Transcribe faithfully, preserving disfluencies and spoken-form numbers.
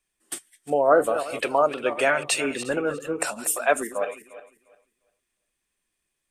Moreover, he demanded a guaranteed minimum income for everybody.